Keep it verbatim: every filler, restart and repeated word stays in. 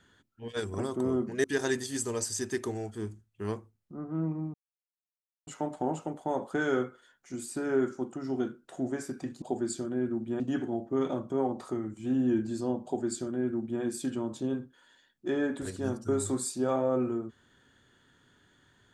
Ouais, Un voilà quoi. peu. On est pierre à l'édifice dans la société comme on peut, tu vois? Mhm. Je comprends, je comprends. Après, euh, tu sais, il faut toujours être- trouver cette équipe professionnelle ou bien libre un peu, un peu entre vie, euh, disons, professionnelle ou bien estudiantine et tout ce qui est un peu Exactement. social.